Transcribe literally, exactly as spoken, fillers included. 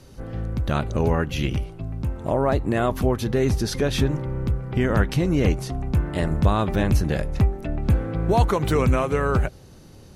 dot org. All right, now for today's discussion, here are Ken Yates and Bob VanZandt. Welcome to another